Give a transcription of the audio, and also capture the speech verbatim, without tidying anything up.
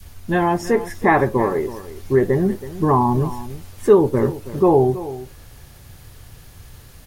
There are six categories: ribbon, bronze, silver, gold.